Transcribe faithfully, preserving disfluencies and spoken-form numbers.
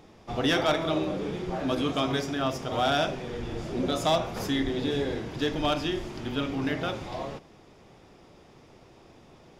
बढ़िया कार्यक्रम मजदूर कांग्रेस ने आज करवाया है। उनका साथ श्री विजय विजय कुमार जी, डिविजनल कोऑर्डिनेटर।